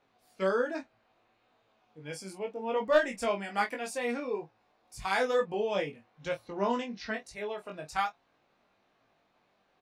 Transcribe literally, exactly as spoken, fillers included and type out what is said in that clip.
Third, and this is what the little birdie told me, I'm not going to say who, Tyler Boyd, dethroning Trent Taylor from the top.